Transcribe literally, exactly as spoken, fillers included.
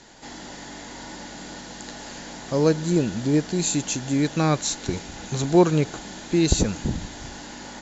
аладдин две тысячи девятнадцатый сборник песен